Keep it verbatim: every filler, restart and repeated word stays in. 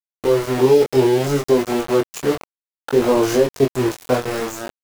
Rosemary est mise dans une voiture que l'on jette d'une falaise.